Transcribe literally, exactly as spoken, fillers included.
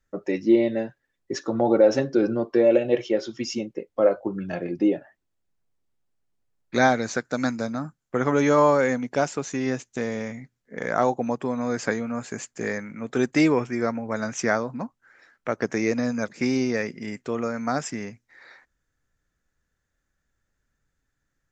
no te llena, es como grasa, entonces no te da la energía suficiente para culminar el día. Claro, exactamente, ¿no? Por ejemplo, yo en mi caso sí este, eh, hago como tú, ¿no? Desayunos este, nutritivos, digamos, balanceados, ¿no? Para que te llene de energía y, y todo lo demás. Y